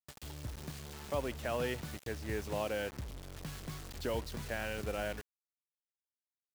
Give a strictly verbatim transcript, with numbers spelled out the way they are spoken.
Probably Kelly, because he has a lot of jokes from Canada that I understand.